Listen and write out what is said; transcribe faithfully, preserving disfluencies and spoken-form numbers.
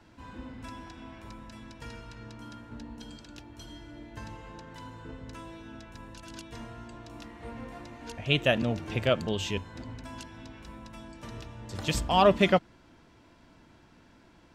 I hate that no pickup bullshit. Just auto pickup.